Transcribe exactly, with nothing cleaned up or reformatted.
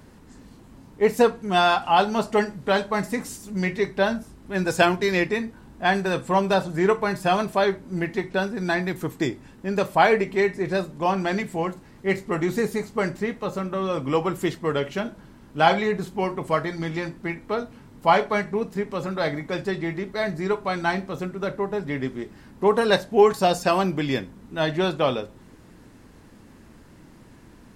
It's a uh, almost twelve point six metric tons in the seventeen eighteen, and uh, from the zero point seven five metric tons in nineteen fifty. In the five decades, it has gone many folds. It produces six point three percent of the global fish production, livelihood support to fourteen million people, five point two three percent of agriculture G D P, and zero point nine percent to the total G D P. Total exports are seven billion U S dollars.